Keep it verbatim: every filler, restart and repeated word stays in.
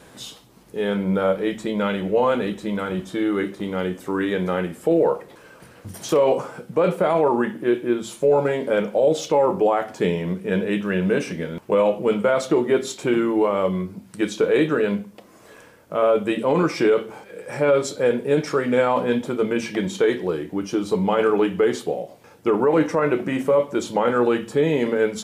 in uh, eighteen ninety-one, eighteen ninety-two, eighteen ninety-three, and ninety-four. So Bud Fowler re is forming an all-star black team in Adrian, Michigan. Well, when Vasco gets to um, gets to Adrian, uh, the ownership has an entry now into the Michigan State League, which is a minor league baseball. They're really trying to beef up this minor league team, and